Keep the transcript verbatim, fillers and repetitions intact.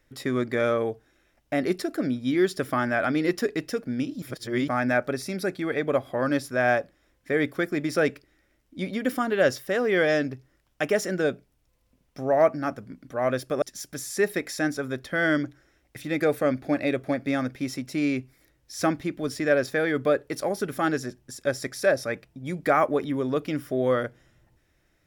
two ago. And it took him years to find that. I mean, it took it took me to find that, but it seems like you were able to harness that very quickly because, like, you, you defined it as failure, and I guess in the broad, not the broadest, but like specific sense of the term, if you didn't go from point A to point B on the P C T, some people would see that as failure, but it's also defined as a, a success. Like, you got what you were looking for.